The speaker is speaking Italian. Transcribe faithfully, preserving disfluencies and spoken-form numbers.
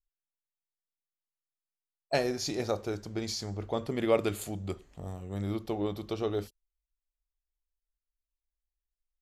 Eh sì, esatto, hai detto benissimo per quanto mi riguarda il food. Ah, quindi tutto, tutto ciò che